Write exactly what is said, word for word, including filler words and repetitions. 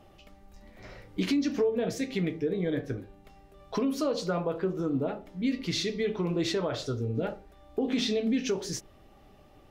İkinci problem ise kimliklerin yönetimi. Kurumsal açıdan bakıldığında bir kişi bir kurumda işe başladığında o kişinin birçok sistem